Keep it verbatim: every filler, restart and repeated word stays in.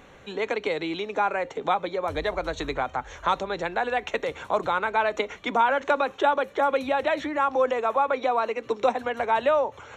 लेकर के रैली निकाल रहे थे। वाह भैया वाह, गजब का दृश्य दिख रहा था। हाथों में झंडा ले रखे थे और गाना गा रहे थे कि भारत का बच्चा बच्चा भैया जय श्री राम बोलेगा। वाह भैया वाह, लेकिन तुम तो हेलमेट लगा लो।